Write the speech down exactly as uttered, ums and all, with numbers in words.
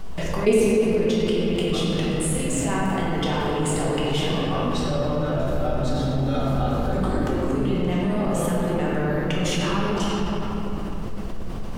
Gracie Language and communication between city staff and the Japanese delegation. The group included Memorial Assembly member Toshiharu